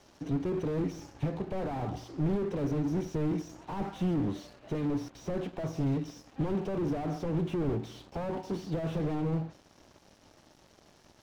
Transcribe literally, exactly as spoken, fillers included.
trinta e três, recuperados mil trezentos e seis, ativos temos sete pacientes, monitorizados são vinte e oito, óbitos já chegaram